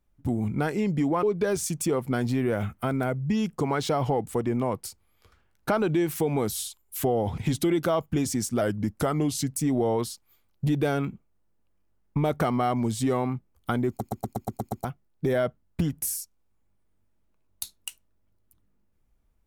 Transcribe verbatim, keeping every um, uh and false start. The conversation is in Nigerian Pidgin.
na im be one oldest city of Nigeria and na big commercial hub for the north. Kano dey famous for historical places like the Kano City Walls, Gidan Makama Museum, and the their pits.